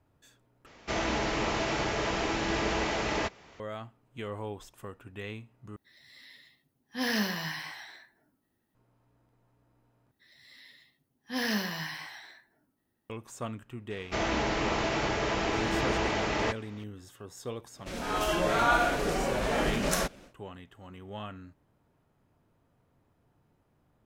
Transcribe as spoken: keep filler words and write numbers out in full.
Laura, your host for today. Silksong today. This has been the daily news for Silksong twenty twenty-one.